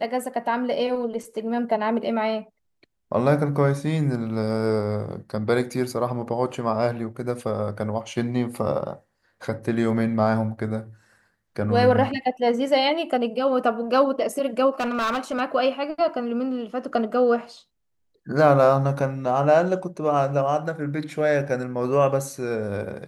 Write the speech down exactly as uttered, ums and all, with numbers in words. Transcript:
الاجازه كانت عامله ايه والاستجمام كان عامل ايه معاه؟ والله كانوا كويسين ال- كان بقالي كتير صراحة ما بقعدش مع أهلي وكده، فكانوا وحشني فخدت لي يومين معاهم كده. كانوا والرحله كانت لذيذه يعني، كان الجو، طب الجو تاثير الجو كان ما عملش معاكوا اي حاجه؟ كان اليومين اللي فاتوا كان الجو وحش. لا لا، أنا كان على الأقل كنت بقى لو قعدنا في البيت شوية كان الموضوع بس